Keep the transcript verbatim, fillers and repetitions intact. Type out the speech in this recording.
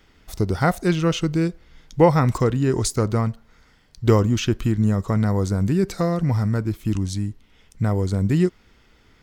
هفتاد و هفت اجرا شده با همکاری استادان داریوش پیرنیاکان نوازنده تار، محمد فیروزی نوازنده